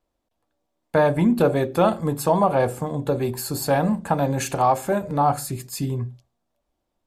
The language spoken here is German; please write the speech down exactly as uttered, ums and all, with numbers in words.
Bei Winterwetter mit Sommerreifen unterwegs zu sein, kann eine Strafe nach sich ziehen.